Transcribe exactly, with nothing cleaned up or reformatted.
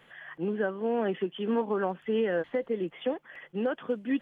Nous avons effectivement relancé euh, cette élection. Notre but,